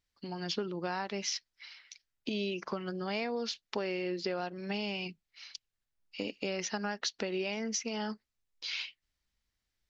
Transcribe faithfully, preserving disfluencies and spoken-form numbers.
como en esos lugares. Y con los nuevos, pues llevarme eh, esa nueva experiencia